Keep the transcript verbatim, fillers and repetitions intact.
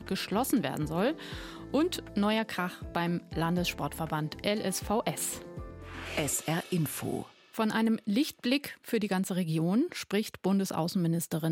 geschlossen werden soll. Und neuer Krach beim Landessportverband L S V S. S R Info. Von einem Lichtblick für die ganze Region spricht Bundesaußenministerin